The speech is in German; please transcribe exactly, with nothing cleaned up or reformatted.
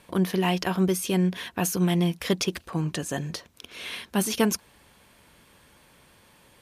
und vielleicht auch ein bisschen, was so meine Kritikpunkte sind. Was ich ganz